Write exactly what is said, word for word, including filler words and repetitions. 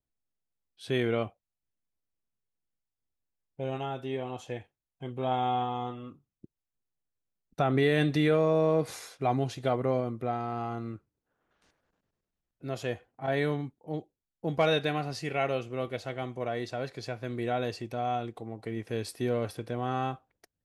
Sí, bro. Pero nada, tío, no sé. En plan. También, tío, uf, la música, bro. En plan. No sé. Hay un, un, un par de temas así raros, bro, que sacan por ahí, ¿sabes? Que se hacen virales y tal. Como que dices, tío, este tema.